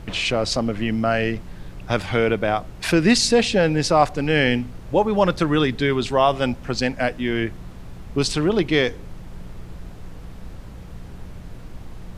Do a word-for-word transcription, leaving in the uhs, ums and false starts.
which uh, some of you may have heard about. For this session this afternoon, what we wanted to really do was, rather than present at you, was to really get